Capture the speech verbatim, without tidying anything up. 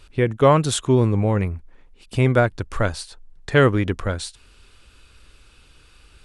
He had gone to school in the morning. He came back depressed, terribly depressed.